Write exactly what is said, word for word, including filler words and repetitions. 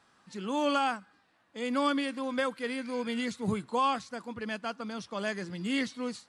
Lula, em nome do meu querido ministro Rui Costa, cumprimentar também os colegas ministros,